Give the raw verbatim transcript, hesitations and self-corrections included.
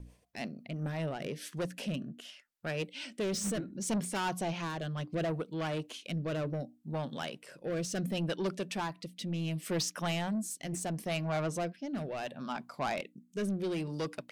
in, in my life with kink, right? There's some, some thoughts I had on like what I would like and what I won't, won't like, or something that looked attractive to me in first glance and something where I was like, you know what, I'm not quite, doesn't really look